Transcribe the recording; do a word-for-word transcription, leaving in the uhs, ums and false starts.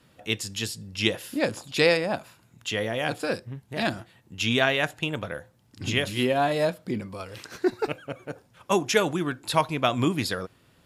It's just Jif. Yeah, it's J I F. J I F. That's it. Mm-hmm. Yeah. yeah. G I F peanut butter. Jif. G I F peanut butter. Oh, Joe, we were talking about movies earlier.